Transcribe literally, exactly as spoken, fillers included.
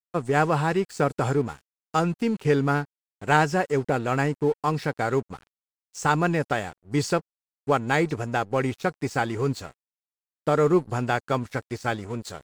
व्यावहारिक सर्तहरूमा, अन्तिम खेलमा राजा एउटा लडाइँको अंशका रूपमा, सामान्यतया बिसप वा नाइटभन्दा बढी शक्तिशाली हुन्छ, तर रुकभन्दा कम शक्तिशाली हुन्छ।